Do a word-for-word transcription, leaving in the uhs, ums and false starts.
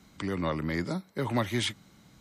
πλέον ο Αλμέιδα. Έχουμε αρχίσει